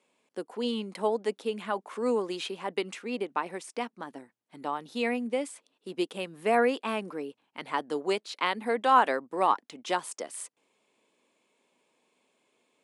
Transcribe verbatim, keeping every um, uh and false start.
The queen told the king how cruelly she had been treated by her stepmother, and on hearing this, he became very angry and had the witch and her daughter brought to justice.